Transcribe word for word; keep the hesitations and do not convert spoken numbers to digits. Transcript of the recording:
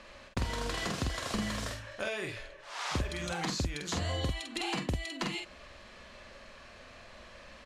Hey, baby, let me see it.